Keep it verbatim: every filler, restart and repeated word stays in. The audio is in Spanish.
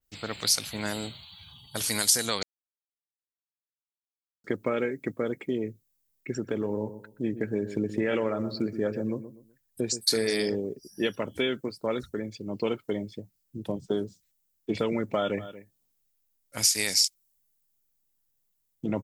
pero pues al final, al final se logra. Qué padre, qué padre que, que se te logró y que se, se le siga logrando, se le siga haciendo. Sí, Este, y aparte, pues toda la experiencia, ¿no? Toda la experiencia. Entonces, es algo muy padre. así es. Y no